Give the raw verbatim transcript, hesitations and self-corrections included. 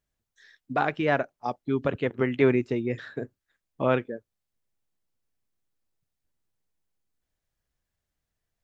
बाकी यार आपके ऊपर कैपेबिलिटी होनी चाहिए। और क्या।